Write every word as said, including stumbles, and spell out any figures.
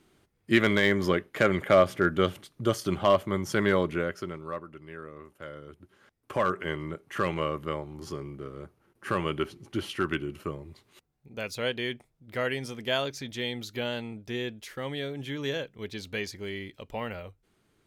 even names like Kevin Costner, Dust, Dustin Hoffman, Samuel L. Jackson, and Robert De Niro have had part in Troma films and uh, Troma di- distributed films. That's right, dude. Guardians of the Galaxy, James Gunn did Tromeo and Juliet, which is basically a porno.